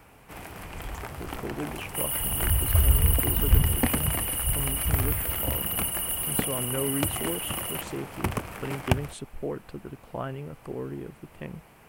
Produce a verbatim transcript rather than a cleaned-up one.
Tode destruction with this enemy is elimination from the English and saw no resource for safety but in giving support to the declining authority of the king.